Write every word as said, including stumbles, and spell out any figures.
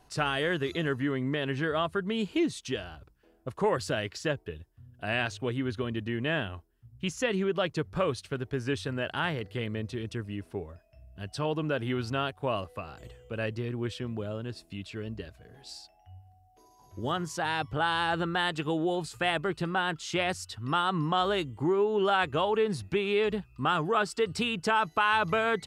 Tyre, the interviewing manager, offered me his job. Of course, I accepted. I asked what he was going to do now. He said he would like to post for the position that I had came in to interview for. I told him that he was not qualified, but I did wish him well in his future endeavors. Once I applied the magical wolf's fabric to my chest, my mullet grew like Odin's beard. My rusted T-top fiber